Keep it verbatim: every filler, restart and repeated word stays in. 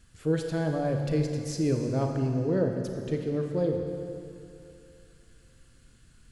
First time I have tasted seal without being aware of its particular flavor.